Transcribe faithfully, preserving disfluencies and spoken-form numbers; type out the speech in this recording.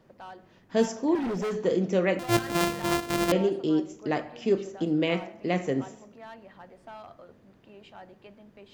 Her school uses the interactive learning aids like cubes in math lessons.